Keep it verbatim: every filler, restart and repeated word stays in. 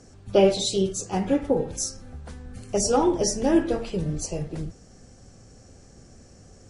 data sheets and reports, as long as no documents have been